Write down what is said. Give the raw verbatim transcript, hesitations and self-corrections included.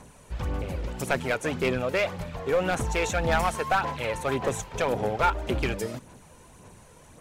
穂先がついているので、いろんなシチュエーションに合わせたソリッド重宝ができるという。